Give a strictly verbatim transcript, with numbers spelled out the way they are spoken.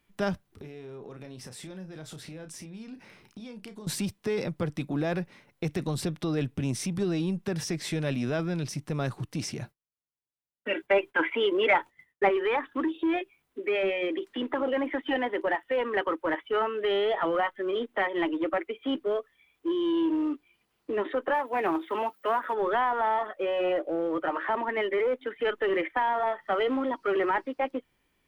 eh, organizaciones de la sociedad civil y en qué consiste en particular este concepto del principio de interseccionalidad en el sistema de justicia. Perfecto, sí, mira, la idea surge de distintas organizaciones, de Corafem, la Corporación de Abogadas Feministas en la que yo participo, y nosotras, bueno, somos todas abogadas eh, o trabajamos en el derecho, ¿cierto?, egresadas, sabemos las problemáticas que